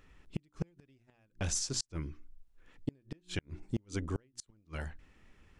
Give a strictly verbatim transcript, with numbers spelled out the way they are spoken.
He declared that he had a system. In addition, he was a great swindler.